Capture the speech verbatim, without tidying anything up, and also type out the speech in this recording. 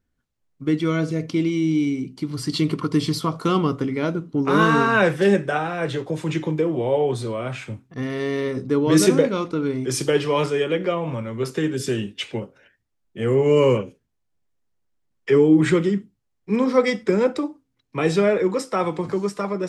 Bed Wars é aquele que você tinha que proteger sua cama, tá ligado? Com lã. Ah, é verdade. Eu confundi com The Walls, eu acho. É, The Walls Esse, era Ba- legal também. esse Bad Wars aí é legal, mano. Eu gostei desse aí. Tipo, eu, eu joguei. Não joguei tanto, mas eu, era- eu gostava, porque eu gostava